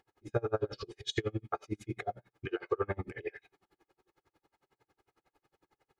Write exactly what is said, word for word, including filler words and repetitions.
garantizada la sucesión pacífica de la corona imperial.